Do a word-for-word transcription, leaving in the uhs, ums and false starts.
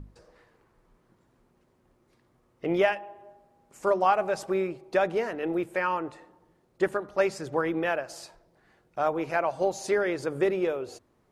And yet, for a lot of us, we dug in and we found different places where he met us. Uh, we had a whole series of videos